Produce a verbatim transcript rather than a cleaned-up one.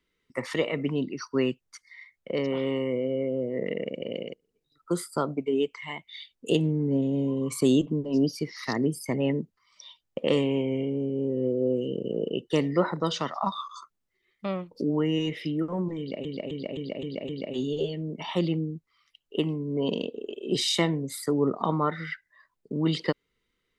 تفرقة بين الإخوات. آه، القصة بدايتها إن سيدنا يوسف عليه السلام آه، كان له حداشر أخ، مم. وفي يوم من الأي- الأي- الأي- الأي- الأي- الأيام حلم إن الشمس والقمر والكواكب